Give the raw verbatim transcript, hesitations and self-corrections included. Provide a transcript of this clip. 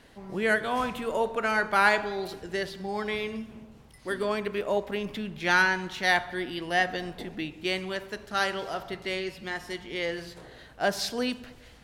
We are going to open our Bibles this morning. We're going to be opening to John chapter eleven to begin with. The title of today's message is Asleep